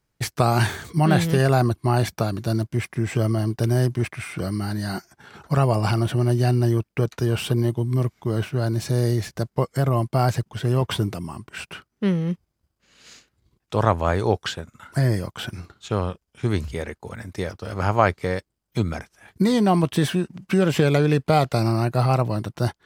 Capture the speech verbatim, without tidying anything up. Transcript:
Monesti mm-hmm. eläimet maistaa, mitä ne pystyy syömään ja mitä ne ei pysty syömään. Ja oravallahan on semmoinen jännä juttu, että jos se niinku myrkkyä syö, niin se ei sitä eroon pääse, kun se ei oksentamaan pysty. Mm-hmm. Orava ei oksenna. Ei oksenna. Se on hyvinkin erikoinen tieto ja vähän vaikea ymmärtää. Niin on, mutta siis pyrsijöillä ylipäätään on aika harvoin tätä